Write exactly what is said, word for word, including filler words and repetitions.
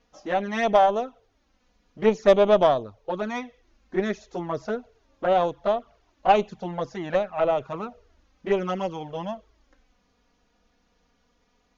Yani neye bağlı? Bir sebebe bağlı. O da ne? Güneş tutulması veyahut da ay tutulması ile alakalı bir namaz olduğunu